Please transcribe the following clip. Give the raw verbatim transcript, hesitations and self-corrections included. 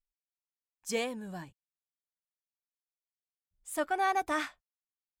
ジェーエムワイ。そこのあなた、